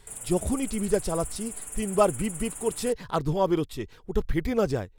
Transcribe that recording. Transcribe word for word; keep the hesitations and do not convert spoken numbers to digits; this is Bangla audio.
যখনই টিভিটা চালাচ্ছি তিনবার বিপ বিপ করছে আর ধোঁয়া বেরোচ্ছে। ওটা ফেটে না যায়!